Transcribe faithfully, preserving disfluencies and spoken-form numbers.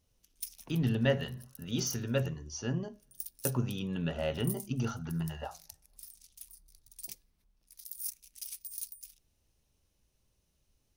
Inelmaden d yiselmaden-nsen akked yinemhalen i ixeddmen da.